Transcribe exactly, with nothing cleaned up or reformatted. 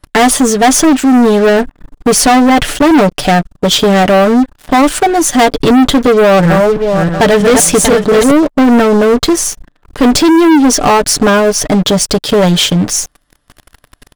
As his vessel drew nearer, we saw a red flannel cap, which he had on, fall from his head into the water, but of this he took little or no notice, continuing his odd smiles and gesticulations.